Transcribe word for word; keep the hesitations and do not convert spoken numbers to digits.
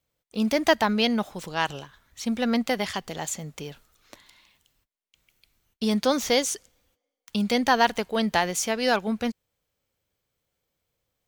Intenta también no juzgarla, simplemente déjatela sentir. Y entonces intenta darte cuenta de si ha habido algún pensamiento